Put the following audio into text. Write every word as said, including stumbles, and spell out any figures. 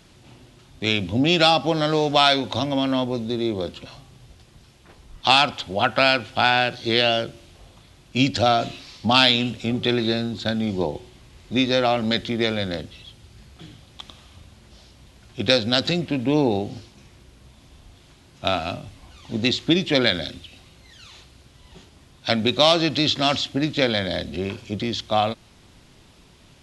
The Bhumirapo Nalo Vayu Khangamano Buddhiri Vacha. Earth, water, fire, air, ether, mind, intelligence and ego. These are all material energies. It has nothing to do uh, with the spiritual energy. And because it is not spiritual energy, it is called